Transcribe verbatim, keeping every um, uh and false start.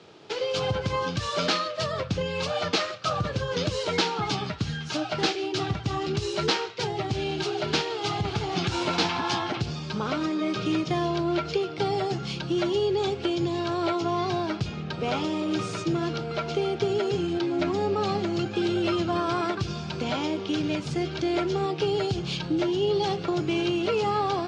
मगे नील को